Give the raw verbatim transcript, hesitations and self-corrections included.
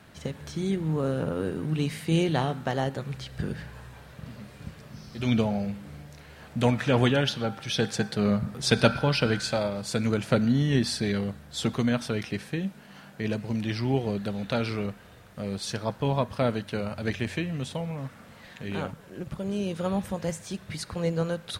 petit à petit, où, euh, où les faits, là, baladent un petit peu. Et donc, dans, dans le clairvoyage, ça va plus être cette, euh, cette approche avec sa, sa nouvelle famille et ses, euh, ce commerce avec les fées, et la brume des jours, euh, davantage euh, ses rapports après avec, euh, avec les fées, il me semble. Et, Alors, euh... le premier est vraiment fantastique, puisqu'on est dans notre